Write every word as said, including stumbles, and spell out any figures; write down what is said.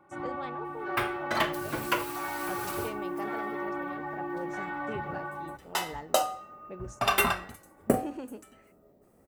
Es bueno, pero no tanto. Así que me encanta la música en español para poder sentirla aquí como en el alma. Me gusta.